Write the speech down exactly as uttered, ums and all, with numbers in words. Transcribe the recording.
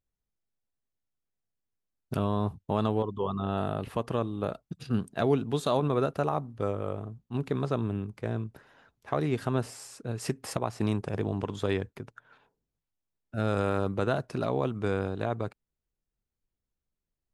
اه، وانا برضو انا الفتره ال... اول بص اول ما بدات العب، آه، ممكن مثلا من كام، حوالي خمس آه، ست سبع سنين تقريبا، برضو زيك كده. أه بدات الاول بلعبه